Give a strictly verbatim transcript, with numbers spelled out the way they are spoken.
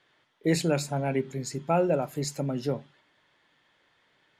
És l'escenari principal de la Festa Major.